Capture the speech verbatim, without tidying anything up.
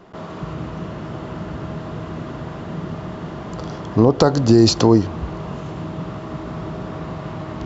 ну так действуй